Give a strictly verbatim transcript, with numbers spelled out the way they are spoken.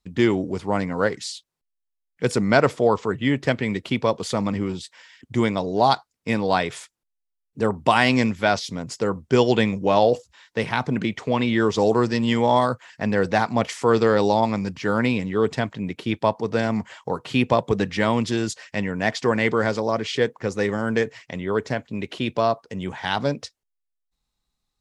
to do with running a race. It's a metaphor for you attempting to keep up with someone who is doing a lot in life. They're buying investments. They're building wealth. They happen to be twenty years older than you are, and they're that much further along on the journey, and you're attempting to keep up with them or keep up with the Joneses, and your next door neighbor has a lot of shit because they've earned it, and you're attempting to keep up and you haven't.